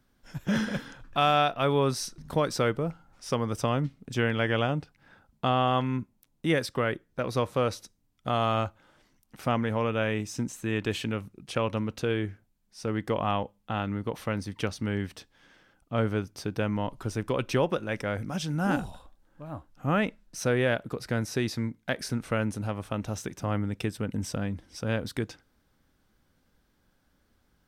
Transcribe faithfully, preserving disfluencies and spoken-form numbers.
uh, I was quite sober some of the time during Legoland. Um, yeah, it's great. That was our first uh, family holiday since the addition of child number two. So we got out, and we've got friends who've just moved over to Denmark because they've got a job at Lego. Imagine that. Oh, wow. All right. So yeah, I got to go and see some excellent friends and have a fantastic time, and the kids went insane. So yeah, it was good.